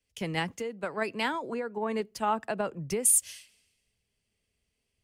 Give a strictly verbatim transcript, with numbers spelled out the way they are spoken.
connected. But right now, we are going to talk about dis